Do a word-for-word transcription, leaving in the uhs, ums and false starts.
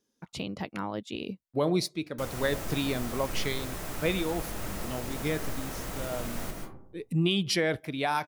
blockchain technology. When we speak about Web three and blockchain, very often, you know, we get these um, knee-jerk reaction